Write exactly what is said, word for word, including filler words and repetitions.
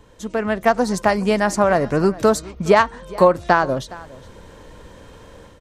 Supermercados están llenas ahora de productos ya cortados.